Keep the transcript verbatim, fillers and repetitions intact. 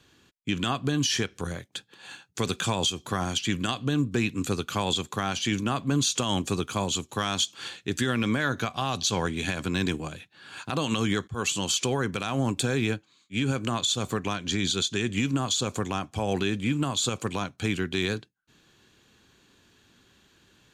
You've not been shipwrecked for the cause of Christ. You've not been beaten for the cause of Christ. You've not been stoned for the cause of Christ. If you're in America, odds are you haven't anyway. I don't know your personal story, but I want to tell you, you have not suffered like Jesus did. You've not suffered like Paul did. You've not suffered like Peter did.